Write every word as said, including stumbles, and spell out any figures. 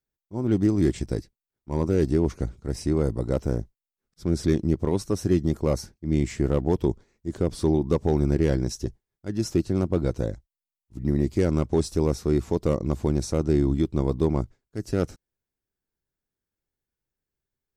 Он любил ее читать. Молодая девушка, красивая, богатая. В смысле, не просто средний класс, имеющий работу и капсулу дополненной реальности, а действительно богатая. В дневнике она постила свои фото на фоне сада и уютного дома, котят.